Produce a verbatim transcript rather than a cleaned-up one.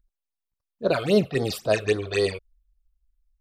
Veramente mi stai deludendo.